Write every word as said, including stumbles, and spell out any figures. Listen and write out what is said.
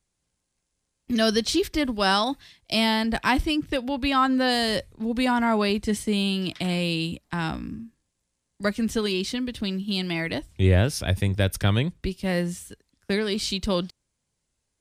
No, the Chief did well, and I think that we'll be on the we'll be on our way to seeing a um, reconciliation between he and Meredith. Yes, I think that's coming because clearly she told